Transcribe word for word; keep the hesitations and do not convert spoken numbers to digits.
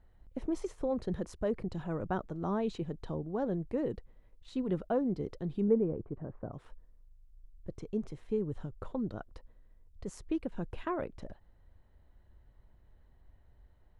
If Missus Thornton had spoken to her about the lie she had told, well and good. She would have owned it and humiliated herself. But to interfere with her conduct, to speak of her character...